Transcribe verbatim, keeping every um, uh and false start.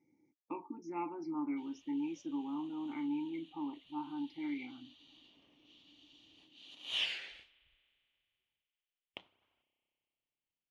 Okudzava's mother was the niece of a well-known Armenian poet, Vahan Terian.